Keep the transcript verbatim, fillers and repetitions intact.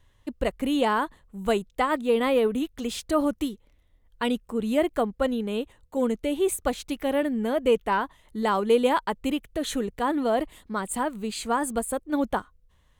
ही प्रक्रिया वैताग येण्याएवढी क्लिष्ट होती आणि कुरिअर कंपनीने कोणतेही स्पष्टीकरण न देता लावलेल्या अतिरिक्त शुल्कांवर माझा विश्वास बसत नव्हता.